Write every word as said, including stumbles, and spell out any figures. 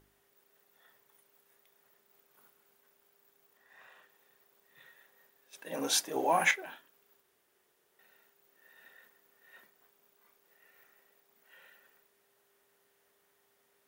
Stainless steel washer.